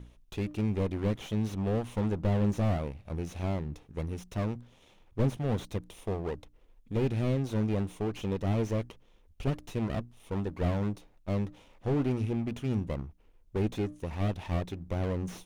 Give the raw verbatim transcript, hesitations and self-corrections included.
taking their directions more from the Baron's eye and his hand than his tongue, once more stepped forward, laid hands on the unfortunate Isaac, plucked him up from the ground, and, holding him between them, waited the hard-hearted Baron's